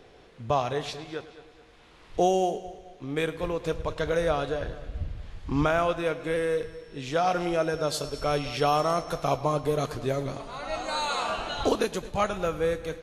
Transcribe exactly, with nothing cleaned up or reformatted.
बहारे शरीयत ओ मेरे को उत्थे पक्के गड़े आ जाए, मैं उहदे अगे यारवीं वाले दा सदका यारां किताबां अगे रख दियांगा, उहदे च पढ़ लवे कि